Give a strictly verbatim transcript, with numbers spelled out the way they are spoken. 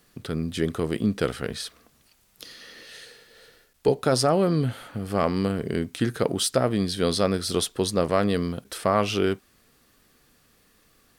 ten dźwiękowy interfejs. Pokazałem Wam kilka ustawień związanych z rozpoznawaniem twarzy.